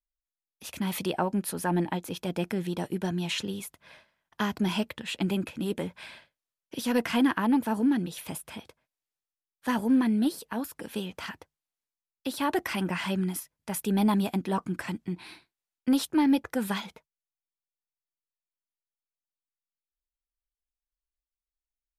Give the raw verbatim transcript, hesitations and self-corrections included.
Ich kneife die Augen zusammen, als sich der Deckel wieder über mir schließt, atme hektisch in den Knebel. Ich habe keine Ahnung, warum man mich festhält. Warum man mich ausgewählt hat. Ich habe kein Geheimnis, das die Männer mir entlocken könnten. Nicht mal mit Gewalt.